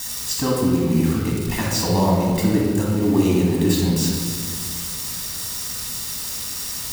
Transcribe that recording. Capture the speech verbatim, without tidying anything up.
Stealthily we heard it pass along until it died away in the distance.